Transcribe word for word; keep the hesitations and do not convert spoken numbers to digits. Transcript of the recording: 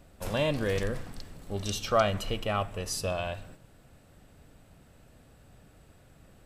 The Land Raider will just try and take out this uh,